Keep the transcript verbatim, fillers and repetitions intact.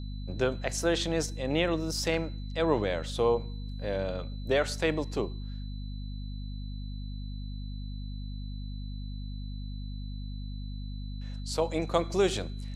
The acceleration is nearly the same everywhere, so uh, they are stable too. So in conclusion,